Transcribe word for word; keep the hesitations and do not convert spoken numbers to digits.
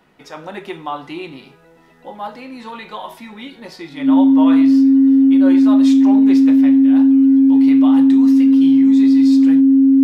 I'm going to give Maldini. Well, Maldini's only got a few weaknesses, you know, boys. You know, he's not the strongest defender. Okay, but I do think he uses his strength.